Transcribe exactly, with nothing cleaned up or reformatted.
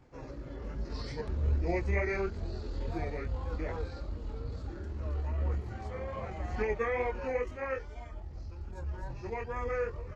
You want tonight, Eric? Go, mate. Yeah. Let's go, Bell. I'm going tonight. Good luck, Riley.